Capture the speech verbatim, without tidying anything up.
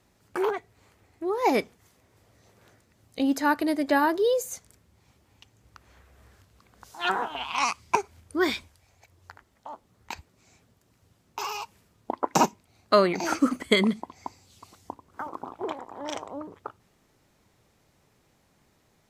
What? What? Are you talking to the doggies? What? Oh, you're pooping.